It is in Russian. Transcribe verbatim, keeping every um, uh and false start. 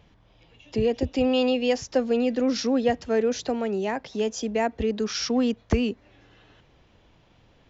ты это ты мне невеста вы не дружу я творю что маньяк я тебя придушу и ты